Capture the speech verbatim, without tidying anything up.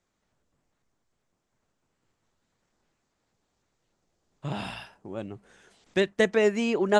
Ah, bueno. Pe- te pedí una